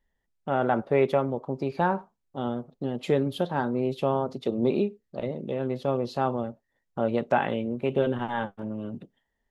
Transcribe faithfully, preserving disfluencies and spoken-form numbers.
ờ, làm thuê cho một công ty khác, ờ, ờ, chuyên xuất hàng đi cho thị trường Mỹ. Đấy đấy là lý do vì sao mà ở hiện tại những cái đơn hàng